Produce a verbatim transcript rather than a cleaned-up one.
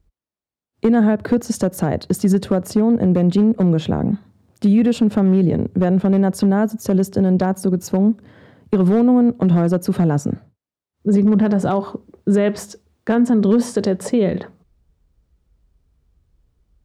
Innerhalb kürzester Zeit ist die Situation in Benjin umgeschlagen. Die jüdischen Familien werden von den Nationalsozialistinnen dazu gezwungen, ihre Wohnungen und Häuser zu verlassen. Sigmund hat das auch selbst ganz entrüstet erzählt.